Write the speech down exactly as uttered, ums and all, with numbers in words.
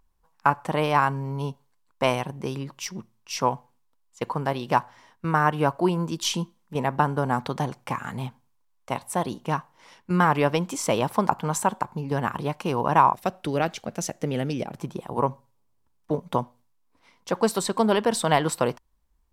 A tre anni perde il ciuccio. Seconda riga. Mario a quindici viene abbandonato dal cane. Terza riga. Mario a ventisei ha fondato una startup milionaria che ora fattura cinquantasette mila miliardi di euro. Punto. Cioè questo secondo le persone è lo storytelling.